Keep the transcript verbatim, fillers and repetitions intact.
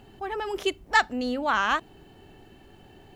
โอ้ยทำไมมึงคิดแบบนี้วะ